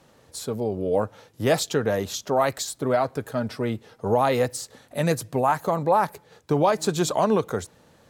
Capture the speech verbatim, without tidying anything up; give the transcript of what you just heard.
Civil war. Yesterday, strikes throughout the country, riots, and it's black on black. The whites are just onlookers.